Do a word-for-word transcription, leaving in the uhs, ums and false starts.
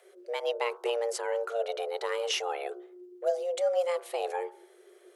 Many back payments are included in it, I assure you. Will you do me that favor?